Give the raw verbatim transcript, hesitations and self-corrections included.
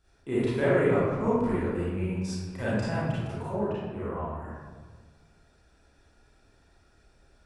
It very appropriately means contempt of the court, Your Honor.